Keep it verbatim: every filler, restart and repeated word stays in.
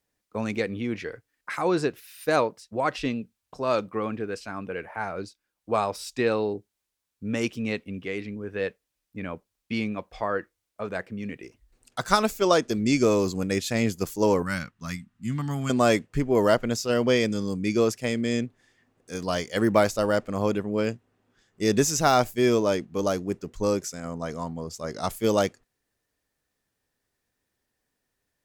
only getting huger. How has it felt watching Plug grow into the sound that it has while still making it, engaging with it, you know, being a part of that community? I kind of feel like the Migos when they changed the flow of rap. Like, you remember when like people were rapping a certain way and then the Migos came in and like everybody started rapping a whole different way? Yeah, this is how I feel like, but like with the Plug sound, like almost like I feel like